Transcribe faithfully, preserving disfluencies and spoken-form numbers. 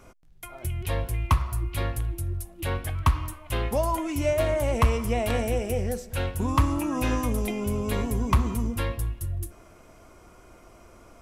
Oh yeah, yes. Ooh.